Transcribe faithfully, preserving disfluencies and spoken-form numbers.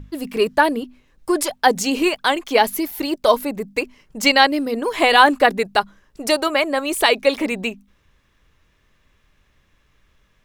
ਵਿਕਰੇਤਾ ਨੇ ਕੁੱਝ ਅਜਿਹੇ ਅਣਕੀਆਸੇ ਫ੍ਰੀ ਤੋਹਫ਼ੇ ਦਿੱਤੇ ਜਿਨ੍ਹਾਂ ਨੇ ਮੈਨੂੰ ਹੈਰਾਨ ਕਰ ਦਿੱਤਾ ਜਦੋਂ ਮੈਂ ਨਵੀਂ ਸਾਈਕਲ ਖ਼ਰੀਦੀ।